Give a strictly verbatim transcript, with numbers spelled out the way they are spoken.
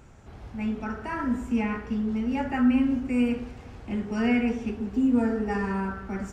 La importancia que inmediatamente el Poder Ejecutivo, la persona